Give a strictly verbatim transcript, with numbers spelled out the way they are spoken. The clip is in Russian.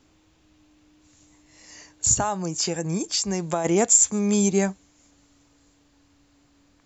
самый черничный борец в мире